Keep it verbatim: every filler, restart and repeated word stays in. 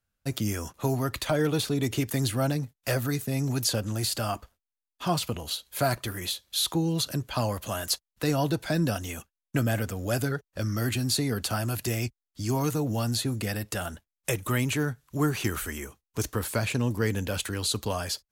Like you, who work tirelessly to keep things running, everything would suddenly stop. Hospitals, factories, schools, and power plants, they all depend on you. No matter the weather, emergency, or time of day, you're the ones who get it done. At Grainger, we're here for you with professional-grade industrial supplies.